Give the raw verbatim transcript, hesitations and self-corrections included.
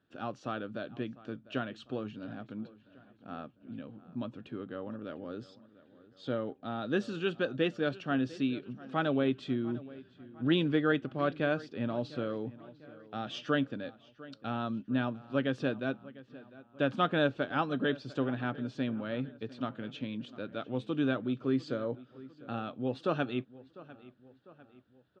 outside of that big, the giant explosion that happened, uh, you know, a month or two ago, whenever that was. So uh, this is just basically us trying to see, find a way to reinvigorate the podcast and also uh, strengthen it. Um, now, like I said, that that's not going to affect. Out in the Grapes is still going to happen the same way. It's not going to change. That that we'll still do that weekly. So uh, we'll still have a